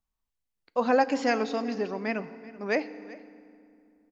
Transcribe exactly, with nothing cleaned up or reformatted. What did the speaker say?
Ojalá que sean los zombies de Romero, ¿no ve?